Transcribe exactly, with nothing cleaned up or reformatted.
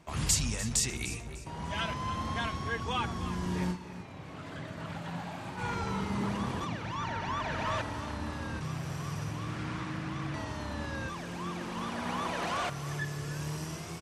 on T N T. Got him. Got him. Three o'clock.